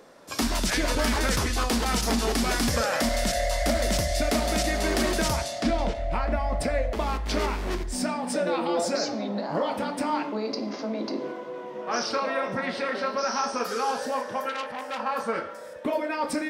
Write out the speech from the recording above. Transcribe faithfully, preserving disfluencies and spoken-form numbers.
Taking no back from no backside. Hey, so don't be giving me that. Yo, I don't take back track. Sounds in the hustle. Rat-a-tat. Waiting for me to. I show you appreciation for the hazard. Last one coming up from the hazard. Going out to the